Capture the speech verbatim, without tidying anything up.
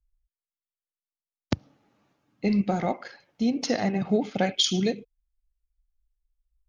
Im Barock diente eine Hofreitschule.